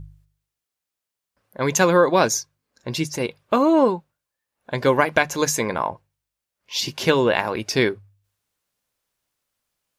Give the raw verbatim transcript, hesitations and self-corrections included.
And we tell her it was. And she'd say, oh, and go right back to listening and all. She killed Allie, too.